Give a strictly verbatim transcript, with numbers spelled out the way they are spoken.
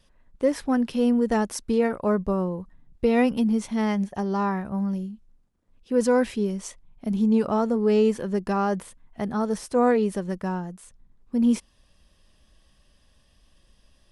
This one came without spear or bow, bearing in his hands a lyre only. He was Orpheus, and he knew all the ways of the gods and all the stories of the gods. When he